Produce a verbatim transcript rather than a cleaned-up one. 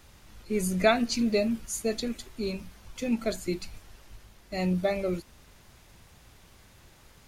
His grandchildren settled in Tumkur city and Bangalore.